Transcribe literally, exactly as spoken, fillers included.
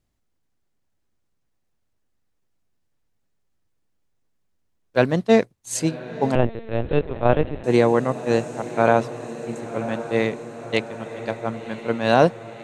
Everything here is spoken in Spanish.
Realmente sí, con el antecedente de tu padre sí sería bueno que descartaras principalmente de que no tengas la misma enfermedad